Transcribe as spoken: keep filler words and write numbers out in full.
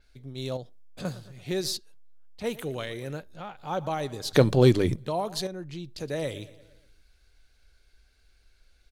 meal, his takeaway, and I, I buy this completely. Dog's Energy today